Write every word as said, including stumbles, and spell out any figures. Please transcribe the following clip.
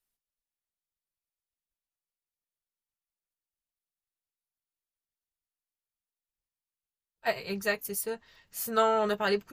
Ouais, exact, c'est ça. Sinon, on a parlé beaucoup